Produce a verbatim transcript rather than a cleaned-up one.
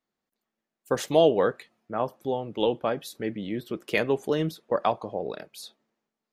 For small work, mouth-blown blowpipes may be used with candle flames or alcohol lamps.